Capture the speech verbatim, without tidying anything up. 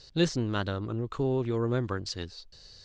Listen, madam, and recall your remembrances.